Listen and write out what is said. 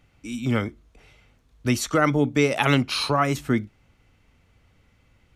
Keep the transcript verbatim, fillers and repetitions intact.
you know, they scramble a bit. Alan tries for a